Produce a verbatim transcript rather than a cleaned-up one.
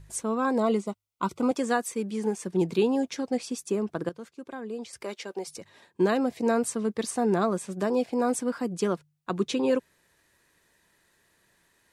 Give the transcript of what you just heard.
анализа, автоматизации бизнеса, внедрения учетных систем, подготовки управленческой отчетности, найма финансового персонала, создания финансовых отделов, обучения руководителей.